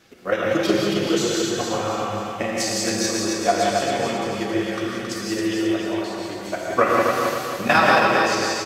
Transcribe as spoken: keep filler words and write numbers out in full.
Right? Like, put your risks on, and since some of these guys are going to give it to the idea like, right. Now that it is.